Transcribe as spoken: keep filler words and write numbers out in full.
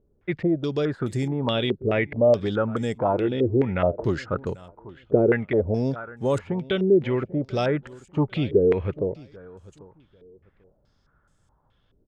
થી દુબઈ સુધીની મારી ફ્લાઇટમાં વિલંબને કારણે હું નાખુશ હતો, કારણ કે હું વોશિંગ્ટનને જોડતી ફ્લાઇટ ચૂકી ગયો હતો.